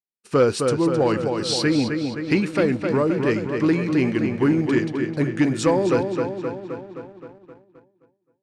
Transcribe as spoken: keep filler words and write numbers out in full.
First to arrive at the scene, he found Brody bleeding and wounded, and Gonzalo